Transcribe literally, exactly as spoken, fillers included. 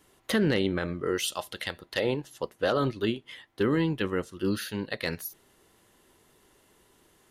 Ten members of the Khamputain fought valiantly during the revolution against